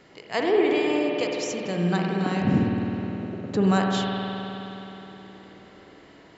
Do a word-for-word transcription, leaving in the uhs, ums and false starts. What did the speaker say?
I didn't really get to see the nightlife too much